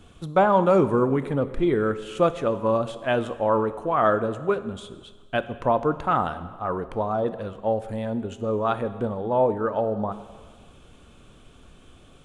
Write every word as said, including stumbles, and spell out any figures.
Bound over, we can appear such of us as are required as witnesses. At the proper time, I replied, as offhand as though I had been a lawyer all my